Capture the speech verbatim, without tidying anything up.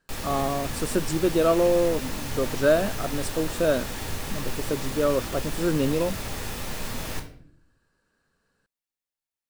A co se dříve dělalo dobře a dneska už se, nebo co se dříve dělalo špatně, co se změnilo?